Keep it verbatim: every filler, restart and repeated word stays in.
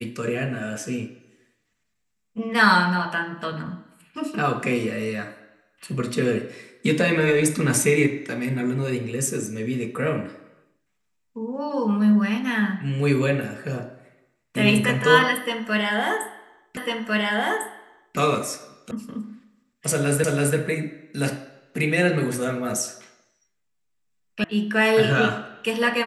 victoriana, así. No, no, tanto no. Ah, ok, ya, ya, ya. Súper chévere. Yo también me había visto una serie, también hablando de ingleses, me vi The Crown. Uh, muy buena. Muy buena, ajá. ¿Te Y me viste todas las encantó temporadas? ¿Las temporadas? todas. O sea, las de, las de pri- las primeras me gustaban más. ¿Y cuál, Ajá. y qué es lo que